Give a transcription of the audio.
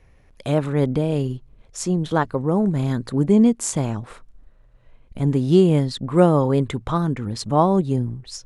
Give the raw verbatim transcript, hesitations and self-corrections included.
Every day seems like a romance within itself, and the years grow into ponderous volumes.